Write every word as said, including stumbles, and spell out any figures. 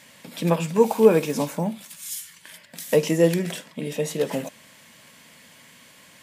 qui marche beaucoup avec les enfants. Avec les adultes, il est facile à comprendre.